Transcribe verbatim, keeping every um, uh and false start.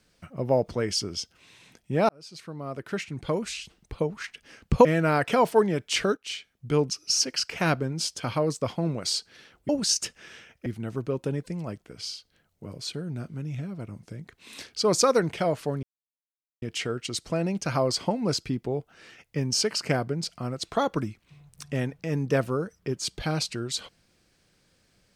of all places. Yeah, this is from uh, the Christian Post. Post. Post. And uh, California church builds six cabins to house the homeless. Post. You've never built anything like this. Well, sir, not many have, I don't think. So a Southern California church is planning to house homeless people in six cabins on its property, an endeavor its pastors